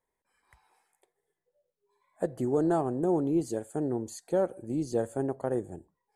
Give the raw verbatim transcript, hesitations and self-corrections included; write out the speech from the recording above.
Adiwenni aɣelnaw n yizerfan n umeskar d yizerfan uqriben.